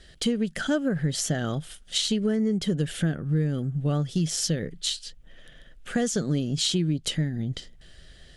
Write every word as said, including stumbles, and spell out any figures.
To recover herself, she went into the front room while he searched. Presently, she returned.